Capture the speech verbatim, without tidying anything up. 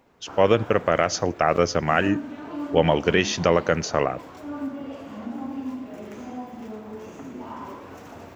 Es poden preparar saltades amb all o amb el greix de la cansalada.